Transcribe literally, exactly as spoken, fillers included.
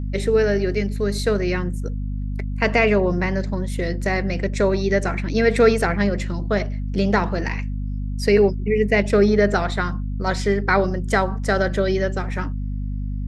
也是为了有点作秀的样子。他带着我们班的同学在每个周一的早上，因为周一早上有晨会，领导会来，所以我们就是在周一的早上，老师把我们叫叫到周一的早上，